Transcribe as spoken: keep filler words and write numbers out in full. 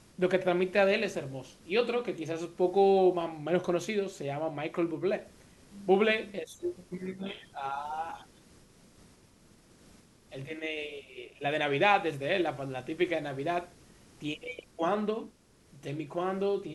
lo que transmite Adele es hermoso. Y otro, que quizás es un poco más, menos conocido, se llama Michael Bublé. Bublé es un... Ah, él tiene la de Navidad, desde él, la, la típica de Navidad. Tiene Cuando, Tell Me Cuando, tiene